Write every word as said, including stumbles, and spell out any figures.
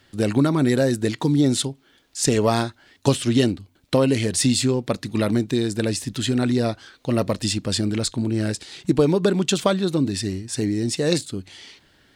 De alguna manera, desde el comienzo se va construyendo todo el ejercicio, particularmente desde la institucionalidad, con la participación de las comunidades. Y podemos ver muchos fallos donde se, se evidencia esto.